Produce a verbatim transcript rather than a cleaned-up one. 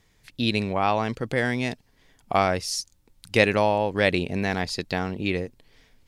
eating while I'm preparing it. I get it all ready, and then I sit down and eat it.